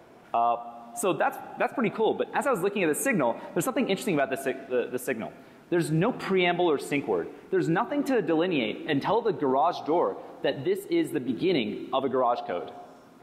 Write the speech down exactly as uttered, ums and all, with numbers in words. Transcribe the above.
Uh, so that's, that's pretty cool. But as I was looking at the signal, there's something interesting about the, the, the signal. There's no preamble or sync word. There's nothing to delineate and tell the garage door that this is the beginning of a garage code.